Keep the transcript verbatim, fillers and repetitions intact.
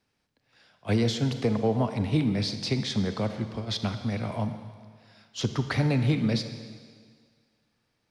Og jeg synes, den rummer en hel masse ting, som jeg godt vil prøve at snakke med dig om. Så du kan en hel masse